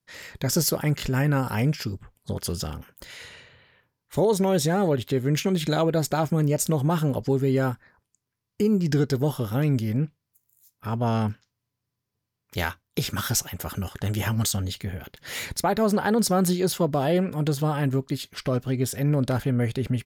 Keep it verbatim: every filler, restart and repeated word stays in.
Das ist so ein kleiner Einschub sozusagen. Frohes neues Jahr wollte ich dir wünschen und ich glaube, das darf man jetzt noch machen, obwohl wir ja in die dritte Woche reingehen. Aber ja, ich mache es einfach noch, denn wir haben uns noch nicht gehört. zwanzig einundzwanzig ist vorbei und es war ein wirklich stolpriges Ende und dafür möchte ich mich